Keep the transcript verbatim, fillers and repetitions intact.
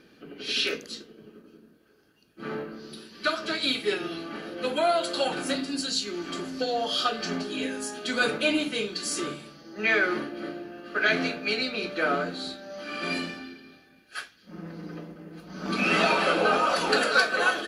Shit. Doctor Evil, the world court sentences you to four hundred years. Do you have anything to say? No, but I think Minnie does.